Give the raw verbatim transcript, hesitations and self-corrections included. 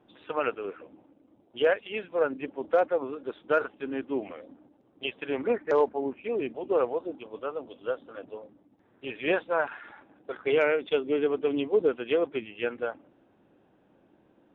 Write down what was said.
С самолета вышел. Я избран депутатом Государственной Думы. Не стремлюсь, я его получил и буду работать депутатом Государственной Думы. Известно, только я сейчас говорить об этом не буду, это дело президента.